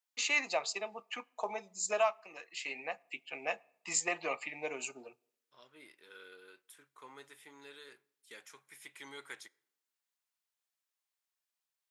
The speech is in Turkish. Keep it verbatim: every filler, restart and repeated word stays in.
Bir şey diyeceğim. Senin bu Türk komedi dizileri hakkında şeyin ne? Fikrin ne? Dizileri diyorum. Filmleri özür dilerim. Abi e, Türk komedi filmleri ya çok bir fikrim yok açık.